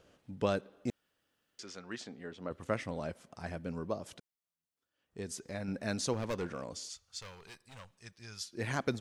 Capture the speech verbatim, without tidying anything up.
But in in recent years of my professional life, I have been rebuffed. It's and and so have other journalists. So it, you know, it is it happens